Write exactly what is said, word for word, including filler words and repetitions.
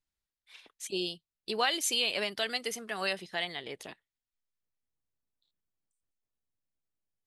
Sí, igual sí, eventualmente siempre me voy a fijar en la letra.